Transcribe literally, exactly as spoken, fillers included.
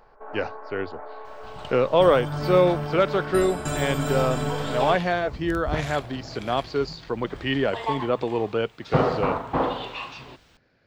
Yeah, seriously. Uh, all right, so so that's our crew, and um, now I have here I have the synopsis from Wikipedia. I cleaned it up a little bit because uh,